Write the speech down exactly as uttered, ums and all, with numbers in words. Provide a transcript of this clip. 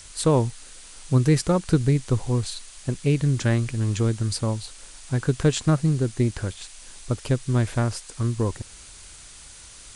So, when they stopped to bait the horse, and ate and drank and enjoyed themselves, I could touch nothing that they touched, but kept my fast unbroken.